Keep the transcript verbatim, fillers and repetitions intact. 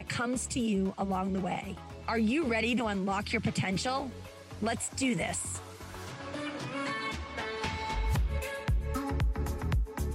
that comes to you along the way. Are you ready to unlock your potential? Let's do this.